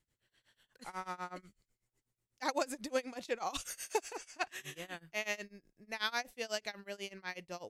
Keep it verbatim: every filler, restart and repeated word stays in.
Um, I wasn't doing much at all. Yeah. And now I feel like I'm really in my adult